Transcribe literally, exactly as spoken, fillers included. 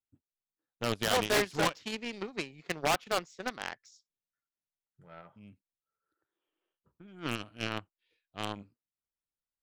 That was the well, idea. There's a T V movie. You can watch it on Cinemax. Wow. Mm. Yeah. Um.